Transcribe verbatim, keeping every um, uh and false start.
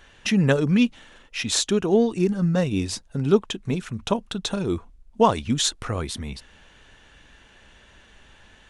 "Do you know me?" She stood all in a maze and looked at me from top to toe. "Why, you surprise me."